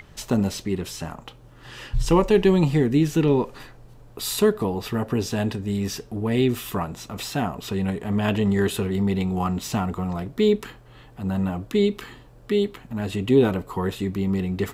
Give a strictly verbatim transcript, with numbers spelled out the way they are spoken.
than the speed of sound. So what they're doing here, these little circles represent these wave fronts of sound. So, you know, imagine you're sort of emitting one sound going like beep, and then a beep, beep, and as you do that, of course, you'd be emitting diff